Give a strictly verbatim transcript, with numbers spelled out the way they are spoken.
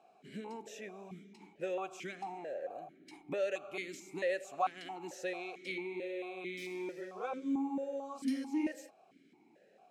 want you, though I tried, but I guess that's why they say every rose has its